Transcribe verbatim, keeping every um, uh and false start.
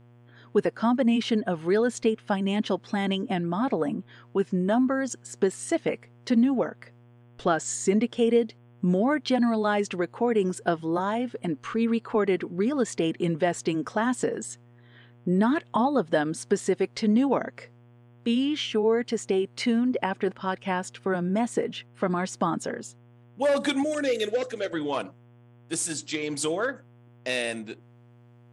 With a combination of real estate financial planning and modeling with numbers specific to Newark, plus syndicated, more generalized recordings of live and pre-recorded real estate investing classes, not all of them specific to Newark. Be sure to stay tuned after the podcast for a message from our sponsors. Well, good morning and welcome everyone. This is James Orr, and